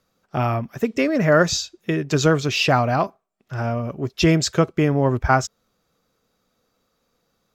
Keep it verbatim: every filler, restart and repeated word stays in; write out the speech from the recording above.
Um, I think Damian Harris it deserves a shout out uh, with James Cook being more of a pass.